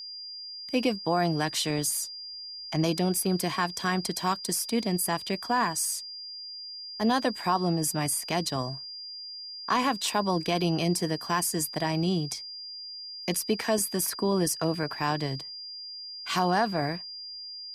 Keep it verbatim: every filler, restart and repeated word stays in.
They give boring lectures, and they don't seem to have time to talk to students after class. Another problem is my schedule. I have trouble getting into the classes that I need. It's because the school is overcrowded. However,